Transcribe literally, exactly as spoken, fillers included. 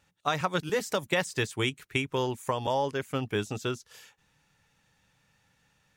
I have a list of guests this week, people from all different businesses.